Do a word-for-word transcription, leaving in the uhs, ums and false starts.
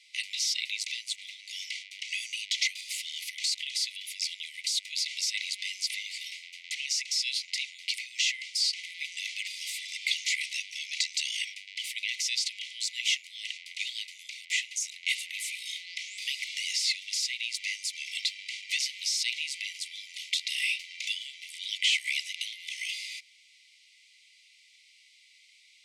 And Mercedes-Benz Walk-On. No need to travel far for exclusive offers on your exquisite Mercedes-Benz vehicle. Pricing certainty will give you assurance. We know better offer in the country at that moment in time. Offering access to models nationwide, you'll have more options than ever before. Make this your Mercedes-Benz moment. Visit Mercedes-Benz Walk-On today, the home of luxury in the Illawarra.